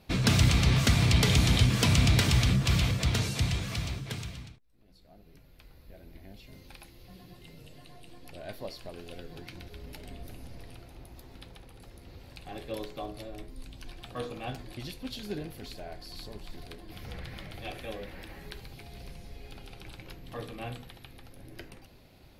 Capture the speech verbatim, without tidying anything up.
It's gotta be. Got a New Hampshire. The F L S is probably a better version. And it kills contact. First man. He just pushes it in for stacks. So stupid. Yeah, kill it. First man.